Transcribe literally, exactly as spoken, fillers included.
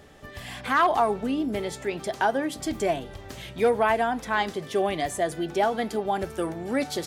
How are we ministering to others today? You're right on time to join us as we delve into one of the richest